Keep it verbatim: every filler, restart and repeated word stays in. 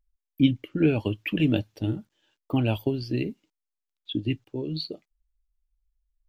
Il pleure tous les matins quand la rosée se dépose